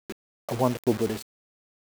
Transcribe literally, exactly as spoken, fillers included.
a wonderful Buddhist